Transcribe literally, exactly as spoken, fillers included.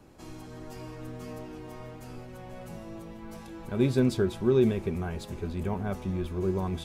Now these inserts really make it nice because you don't have to use really long